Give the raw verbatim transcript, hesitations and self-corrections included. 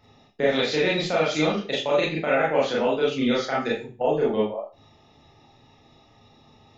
Per les seves instal·lacions es pot equiparar a qualsevol dels millors camps de futbol d'Europa.